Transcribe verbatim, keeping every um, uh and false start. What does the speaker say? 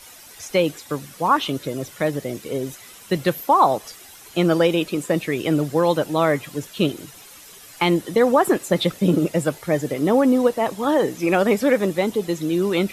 stakes for Washington as president is the default in the late eighteenth century in the world at large was king. And there wasn't such a thing as a president. No one knew what that was. You know, they sort of invented this new